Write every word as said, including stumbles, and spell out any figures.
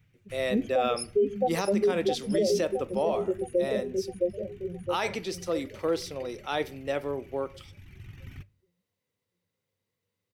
And um, you have to kind of just reset the bar. And I could just tell you personally, I've never worked